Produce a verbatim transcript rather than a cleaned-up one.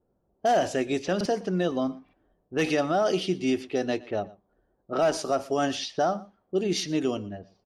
Ah tagi d tamsalt-nniḍen, d agama i k-id-yefkan akka, ɣas ɣef wannect-a ur yecni Lwennas.